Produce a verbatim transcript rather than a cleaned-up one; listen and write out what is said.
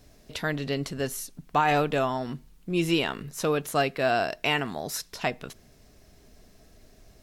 turned it into this biodome museum. So it's like a animals type of